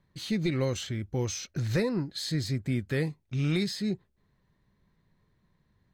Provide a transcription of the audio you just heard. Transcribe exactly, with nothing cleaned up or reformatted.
έχει δηλώσει πως δεν συζητείται λύση